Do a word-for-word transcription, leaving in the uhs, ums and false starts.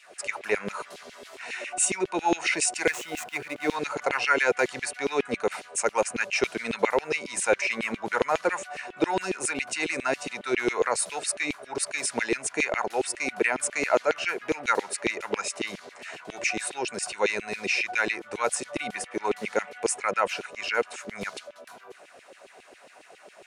пленных. Силы ПВО в шести российских регионах отражали атаки беспилотников. Согласно отчету Минобороны и сообщениям губернаторов, дроны залетели на территорию Ростовской, Курской, Смоленской, Орловской, Брянской, а также Белгородской областей. В общей сложности военные насчитали двадцать три беспилотника. Пострадавших и жертв нет.